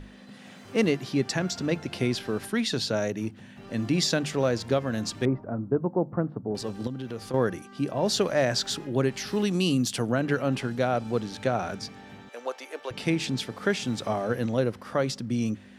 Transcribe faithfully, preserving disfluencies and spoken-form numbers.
In it, he attempts to make the case for a free society and decentralized governance based on biblical principles of limited authority. He also asks what it truly means to render unto God what is God's, and what the implications for Christians are in light of Christ being